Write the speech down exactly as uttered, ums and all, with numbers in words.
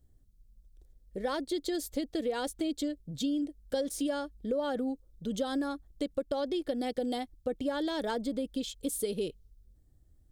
राज्य च स्थित रियासतें च जींद, कलसिया, लोहारू, दुजाना ते पटौदी कन्नै कन्नै पटियाला राज्य दे किश हिस्से हे।